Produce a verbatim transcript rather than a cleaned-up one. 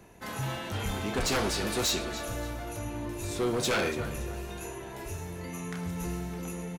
你甲这有什么做成，所以我才会。